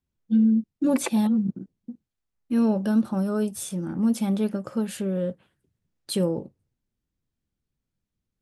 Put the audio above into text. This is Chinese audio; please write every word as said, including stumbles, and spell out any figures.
嗯，目前因为我跟朋友一起嘛，目前这个课是九